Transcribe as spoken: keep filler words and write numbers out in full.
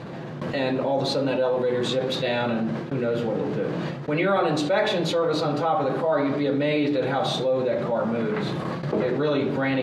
and all of a sudden that elevator zips down and who knows what it'll do. When you're on inspection service on top of the car, you'd be amazed at how slow that car moves. It really, granted,